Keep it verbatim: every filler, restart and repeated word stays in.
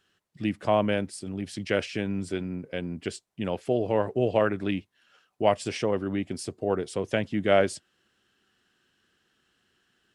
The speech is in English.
leave comments and leave suggestions and and just, you know, full wholeheartedly watch the show every week and support it. So thank you guys.